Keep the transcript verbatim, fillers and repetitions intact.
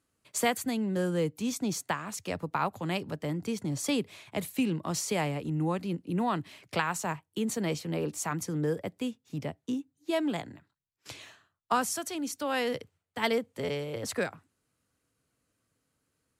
Satsningen med Disney Star sker på baggrund af, hvordan Disney har set, at film og serier i Norden, i Norden klarer sig internationalt, samtidig med, at det hitter i hjemlandene. Og så til en historie, der er lidt øh, skør.